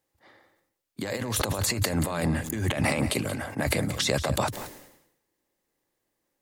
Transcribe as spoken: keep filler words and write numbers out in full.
ja edustavat siten vain yhden henkilön näkemyksiä tapahtumista.